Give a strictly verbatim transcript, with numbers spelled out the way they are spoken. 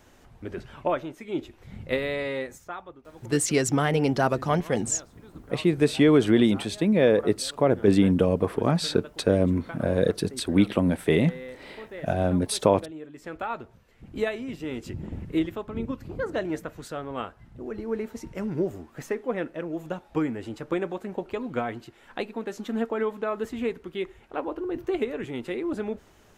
Meu Deus. Ó, gente, seguinte, é, sábado tava This year's Mining Indaba conference. Actually, this year was really interesting. Uh, it's quite a busy Indaba for us. It, um, uh, it's, it's a week-long affair. Um, it starts... E aí, gente, ele falou pra mim, Guto, o que, que as galinhas estão fuçando lá? Eu olhei, olhei e falei assim, é um ovo. Eu saí correndo, era um ovo da Paina, gente. A Paina bota em qualquer lugar, gente. Aí o que acontece? A gente não recolhe o ovo dela desse jeito, porque ela bota no meio do terreiro, gente. Aí o Zemu